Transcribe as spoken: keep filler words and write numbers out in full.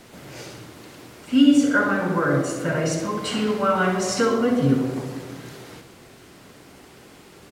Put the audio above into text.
These are my words that I spoke to you while I was still with you,